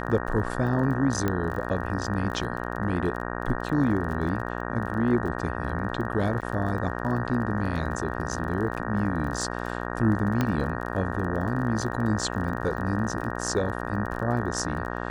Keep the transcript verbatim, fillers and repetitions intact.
The profound reserve of his nature made it peculiarly agreeable to him to gratify the haunting demands of his lyric muse through the medium of the one musical instrument that lends itself in privacy